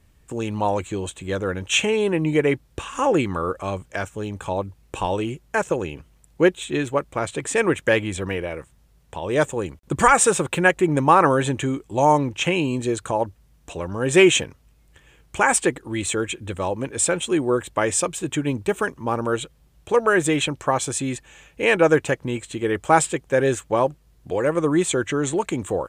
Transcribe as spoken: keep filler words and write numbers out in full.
ethylene molecules together in a chain, and you get a polymer of ethylene called polyethylene, which is what plastic sandwich baggies are made out of, polyethylene. The process of connecting the monomers into long chains is called polymerization. Plastic research development essentially works by substituting different monomers, polymerization processes, and other techniques to get a plastic that is, well, whatever the researcher is looking for.